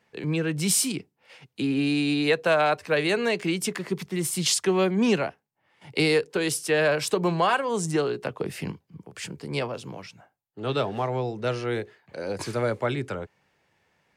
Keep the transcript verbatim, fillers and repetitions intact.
мира ди си. И это откровенная критика капиталистического мира. И, то есть, чтобы Marvel сделали такой фильм, в общем-то, невозможно. Ну да, у Marvel даже э, цветовая палитра.